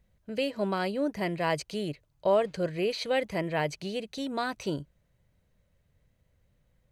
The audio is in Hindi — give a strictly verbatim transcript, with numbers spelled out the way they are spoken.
वे हुमायूँ धनराजगीर और धुर्रेश्वर धनराजगीर की माँ थीं।